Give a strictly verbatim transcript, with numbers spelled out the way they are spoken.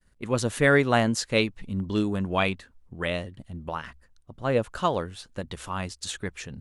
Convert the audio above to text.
It was a fairy landscape in blue and white, red and black, a play of colors that defies description.